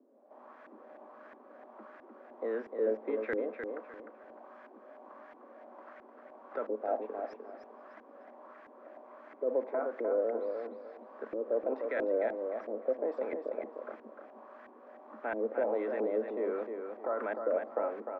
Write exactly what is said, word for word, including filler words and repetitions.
is is featuring double patches. Double tap doors that both open together and they're facing each other. I'm currently using these to guard myself from